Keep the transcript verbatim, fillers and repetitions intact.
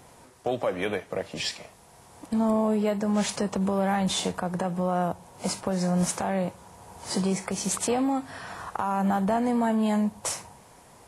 полпобеды практически. Ну, я думаю, что это было раньше, когда была использована старая судейская система, а на данный момент